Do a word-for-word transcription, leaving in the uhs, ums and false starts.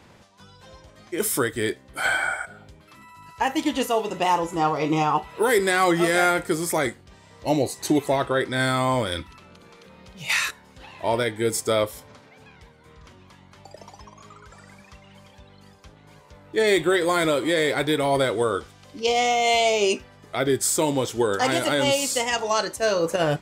Yeah, frick it. I think you're just over the battles now, right now. Right now, yeah, because okay. It's like almost two o'clock right now, and yeah, all that good stuff. Yay, great lineup. Yay, I did all that work. Yay. I did so much work. I get the phase to have a lot of toads, huh?